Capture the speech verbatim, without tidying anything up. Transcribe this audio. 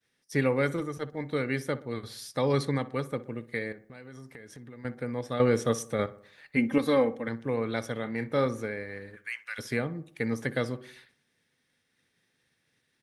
Si lo ves desde ese punto de vista, pues todo es una apuesta, porque hay veces que simplemente no sabes hasta, incluso, por ejemplo, las herramientas de, de inversión, que en este caso